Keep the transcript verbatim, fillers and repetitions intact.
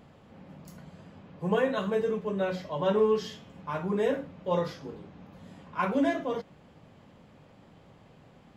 হুমায়ুন আহমেদের উপন্যাস অমানুষ, আগুনের পরশমণি। আগুনের পরশ